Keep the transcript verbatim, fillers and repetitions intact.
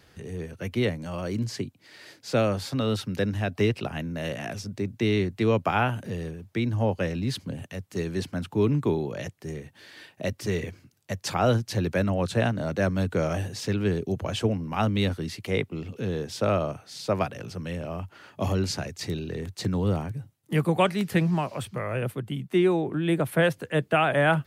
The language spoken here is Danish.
øh, regeringer at indse. Så sådan noget som den her deadline, øh, altså det, det, det var bare øh, benhård realisme, at øh, hvis man skulle undgå at, øh, at, øh, at træde Taliban over tæerne, og dermed gøre selve operationen meget mere risikabel, øh, så, så var det altså med at, at holde sig til, øh, til nådearket. Jeg kunne godt lige tænke mig at spørge jer, fordi det jo ligger fast, at der er